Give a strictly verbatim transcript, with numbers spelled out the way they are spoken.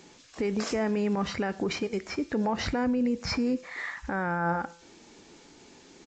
তো এদিকে আমি মশলা কষিয়ে নিচ্ছি। তো মশলা আমি নিচ্ছি